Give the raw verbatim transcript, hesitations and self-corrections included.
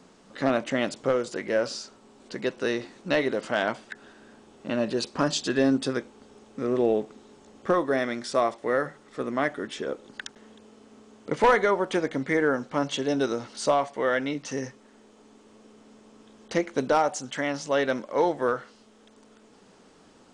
kind of transposed, I guess, to get the negative half, and I just punched it into the, the little programming software for the microchip. Before I go over to the computer and punch it into the software, I need to take the dots and translate them over